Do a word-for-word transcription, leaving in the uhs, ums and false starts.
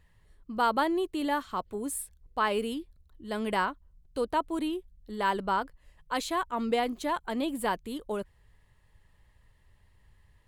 बाबांनी तिला हापूस, पायरी, लंगडा, तोतापुरी, लालबाग अशा आंब्यांच्या अनेक जाती ओळखायला